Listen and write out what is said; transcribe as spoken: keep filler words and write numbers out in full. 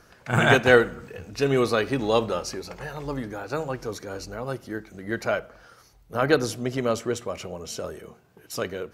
We get there, Jimmy was like, he loved us. He was like, man, I love you guys. I don't like those guys, and I like your your type. Now I got this Mickey Mouse wristwatch I want to sell you. It's like a